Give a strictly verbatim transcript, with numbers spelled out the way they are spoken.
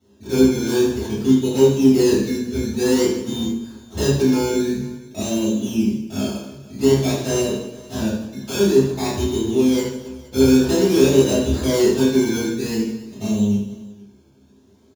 because of this, and the people hopefully get some great the testimonies, uh, the uh, things like that. Uh, on this topic of war, uh, some of the other episodes, some of those things. Um,